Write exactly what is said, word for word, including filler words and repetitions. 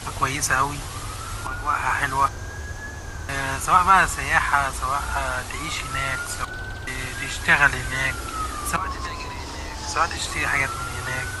كويسة أوي وأجواءها حلوة، آه سواء بقى سياحة، سواء آه تعيش هناك، سواء تشتغل هناك، سواء تتاجر هناك، سواء تشتري حاجات من هناك.